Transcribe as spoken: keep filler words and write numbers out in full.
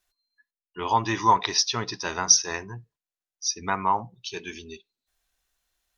Le rendez-vous en question était à Vincennes, c'est maman qui a deviné.